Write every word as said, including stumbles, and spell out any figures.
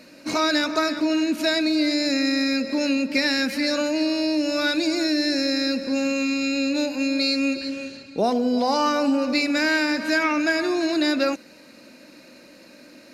خلقكم فمنكم كافر ومنكم مؤمن والله بما تعملون بصير.